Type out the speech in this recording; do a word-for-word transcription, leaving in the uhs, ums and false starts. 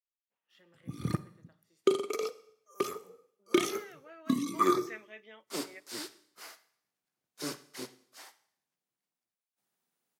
J'aimerais bien être cet artiste. Ouais, ouais, ouais, je pense que t'aimerais bien. Et...